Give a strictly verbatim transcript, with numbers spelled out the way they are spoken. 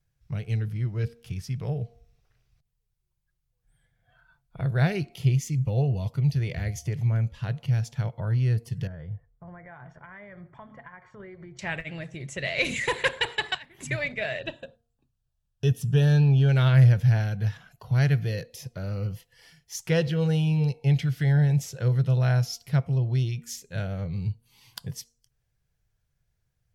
my interview with Casey Bowl. All right, Casey Bowl, welcome to the Ag State of Mind podcast. How are you today? Oh my gosh, I am pumped to actually be chatting with you today. I'm doing good. It's been, you and I have had quite a bit of scheduling interference over the last couple of weeks. Um, it's